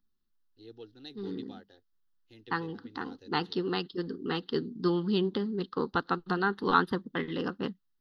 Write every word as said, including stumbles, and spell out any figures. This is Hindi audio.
ये बोलते ना एक बॉडी पार्ट है, हिंट भी देना भी नहीं आता है मैं तुझे। क्यों मैं क्यों दूं मैं क्यों दूं हिंट, मेरे को पता था ना तू आंसर पकड़ लेगा फिर।